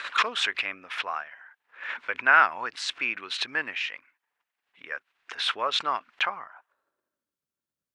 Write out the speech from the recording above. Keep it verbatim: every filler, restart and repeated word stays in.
Closer came the flyer, but now its speed was diminishing. Yet this was not Tara.